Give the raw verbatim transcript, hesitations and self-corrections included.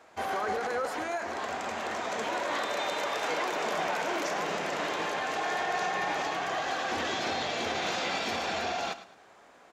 さあ平田よろしく。